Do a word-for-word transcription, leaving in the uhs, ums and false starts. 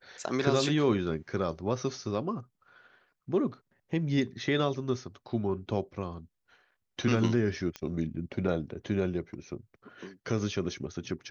Sen Kral iyi o birazcık yüzden kral. Vasıfsız ama buruk. Hem ye- şeyin altındasın. Kumun, toprağın. hı hı, Tünelde yaşıyorsun bildiğin. Tünelde. Tünel yapıyorsun. Kazı çalışması çıp